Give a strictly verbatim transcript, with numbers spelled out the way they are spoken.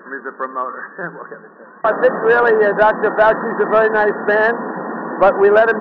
He's a promoter. I think really uh, Doctor Fauci's a very nice man, but we let him